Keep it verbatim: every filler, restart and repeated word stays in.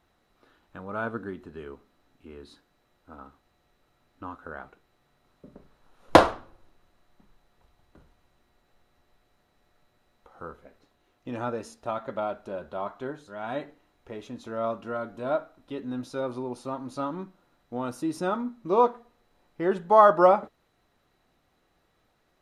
And what I've agreed to do is uh, knock her out. Perfect. You know how they talk about uh, doctors, right? Patients are all drugged up, getting themselves a little something something. Want to see something? Look, here's Barbara.